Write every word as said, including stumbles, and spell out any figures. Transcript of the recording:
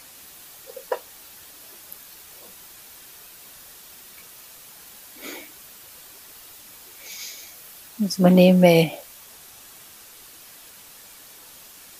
Dus wanneer wij